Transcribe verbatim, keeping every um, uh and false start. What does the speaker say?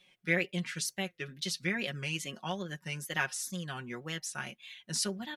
very introspective, just very amazing, all of the things that I've seen on your website. And so what I'd